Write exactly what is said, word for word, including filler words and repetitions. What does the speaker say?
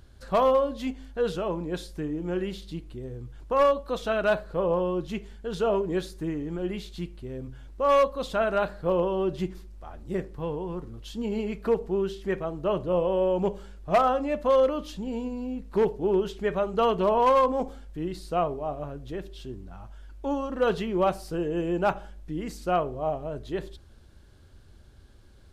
Chodzi żołnierz z tym liścikiem, po koszarach chodzi żołnierz z tym liścikiem, po koszarach chodzi. Panie poruczniku, puść mnie pan do domu, panie poruczniku, puść mnie pan do domu. Pisała dziewczyna, urodziła syna, pisała dziewczyna.